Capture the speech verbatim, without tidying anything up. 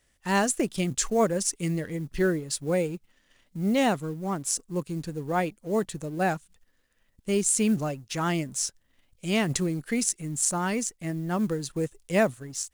as they came toward us in their imperious way, never once looking to the right or to the left. They seemed like giants, and to increase in size and numbers with every